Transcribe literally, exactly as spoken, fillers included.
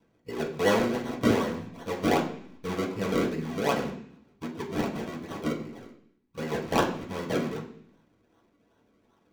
In the following storm, someone who will tell us this morning, we could not have been expected. May the fast remember.